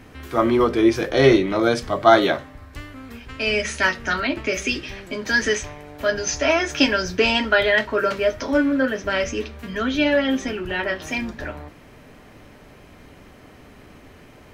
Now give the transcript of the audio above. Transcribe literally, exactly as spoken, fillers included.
tu amigo te dice, hey, no des papaya. Exactamente, sí. Entonces, cuando ustedes que nos ven vayan a Colombia, todo el mundo les va a decir, no lleve el celular al centro.